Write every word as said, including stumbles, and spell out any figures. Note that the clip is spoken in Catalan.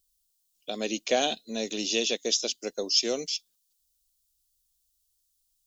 L'americà negligeix aquestes precaucions.